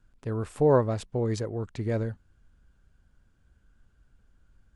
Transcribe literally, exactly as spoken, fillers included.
There were four of us boys that worked together.